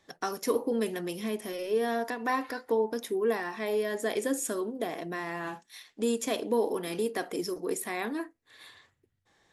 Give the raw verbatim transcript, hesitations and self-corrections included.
Ở chỗ khu mình là mình hay thấy ờ, các bác, các cô, các chú là hay ờ, dậy rất sớm để mà đi chạy bộ này, đi tập thể dục buổi sáng á.